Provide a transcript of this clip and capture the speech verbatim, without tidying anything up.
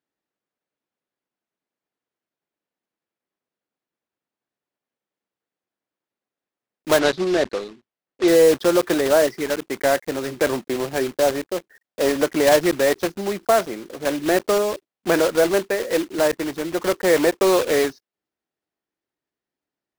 Bueno, es un método. Y de hecho lo que le iba a decir ahorita que nos interrumpimos ahí un pedacito, es lo que le iba a decir, de hecho es muy fácil. O sea, el método, bueno, realmente el, la definición yo creo que de método es